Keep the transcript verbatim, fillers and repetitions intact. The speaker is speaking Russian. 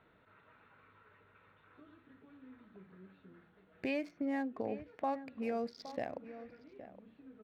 песня go fuck yourself.